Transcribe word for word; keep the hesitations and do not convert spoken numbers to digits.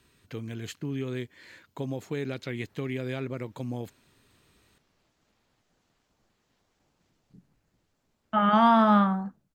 En el estudio de cómo fue la trayectoria de Álvaro como... Ah,